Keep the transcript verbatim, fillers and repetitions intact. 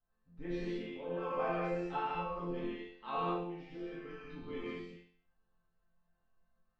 দেশে করোনা ভাইরাসের আক্রান্ত হয়ে আরো উনিশ জনের মৃত্যু হয়েছে।